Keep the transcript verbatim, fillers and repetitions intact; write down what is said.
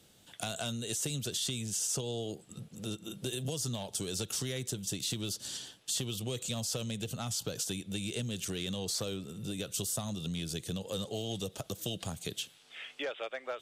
Uh, and it seems that she saw the, the, it was an art to it, as a creativity. She was she was working on so many different aspects, the the imagery and also the actual sound of the music and, and all the the full package. Yes, I think that's